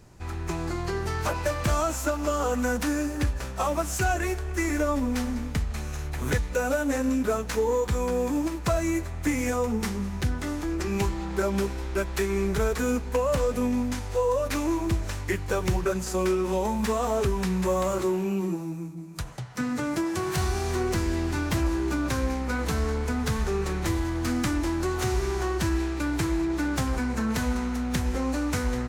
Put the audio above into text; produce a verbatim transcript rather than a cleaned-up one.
அட்டகாசமானது அவர் சரித்திரம், வித்தலன் என்றால் போகும் பைத்தியம். முட்ட முட்ட தின்றது போதும் போதும், இட்டமுடன் சொல்வோம் வாரும் வாரும்.